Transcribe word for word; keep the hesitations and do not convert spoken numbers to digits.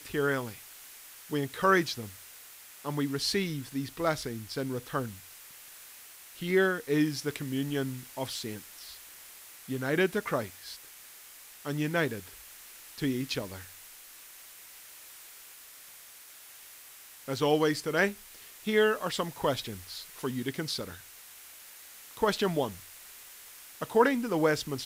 materially. We encourage them, and we receive these blessings in return. Here is the communion of saints, united to Christ and united to each other. As always today, here are some questions for you to consider. Question one. According to the Westminster